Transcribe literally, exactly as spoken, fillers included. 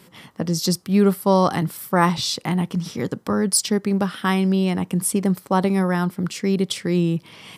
that is just beautiful and fresh. And I can hear the birds chirping behind me, and I can see them fluttering around from tree to tree.